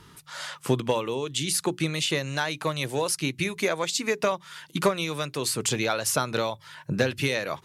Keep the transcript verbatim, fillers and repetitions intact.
futbolu. Dziś skupimy się na ikonie włoskiej piłki, a właściwie to ikonie Juventusu, czyli Alessandro Del Piero.